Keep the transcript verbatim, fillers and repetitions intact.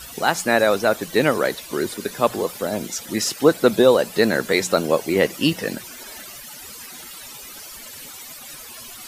Last night I was out to dinner, writes Bruce, with a couple of friends. We split the bill at dinner based on what we had eaten.